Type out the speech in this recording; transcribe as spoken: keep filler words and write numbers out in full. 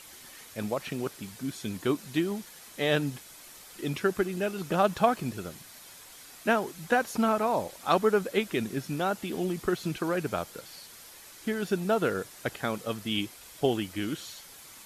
and watching what the goose and goat do, and interpreting that as God talking to them. Now, that's not all. Albert of Aiken is not the only person to write about this. Here's another account of the Holy Goose,